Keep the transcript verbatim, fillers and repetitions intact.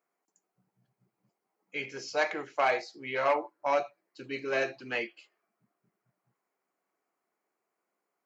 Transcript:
It's a sacrifice we all ought to be glad to make.